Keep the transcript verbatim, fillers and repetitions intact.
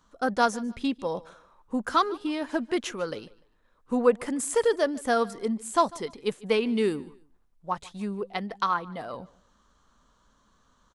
a dozen people who come here habitually, who would consider themselves insulted if they knew what you and I know.